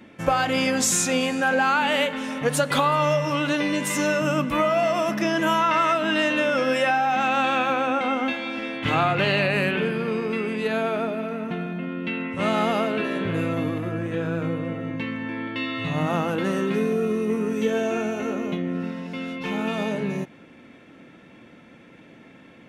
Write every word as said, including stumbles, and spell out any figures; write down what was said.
Body who's seen the light, it's a cold and it's a broken hallelujah, hallelujah, hallelujah, hallelujah, hallelujah.